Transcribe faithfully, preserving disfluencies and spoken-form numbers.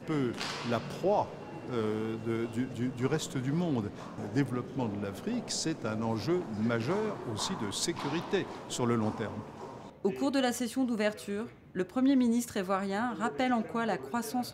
peu la proie euh, de, du, du, du reste du monde. Le développement de l'Afrique, c'est un enjeu majeur aussi de sécurité sur le long terme. Au cours de la session d'ouverture, le Premier ministre ivoirien rappelle en quoi la croissance